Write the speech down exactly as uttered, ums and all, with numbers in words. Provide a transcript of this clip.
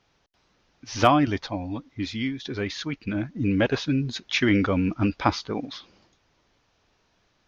Xylitol is used as a sweetener in medicines, chewing gum, and pastilles.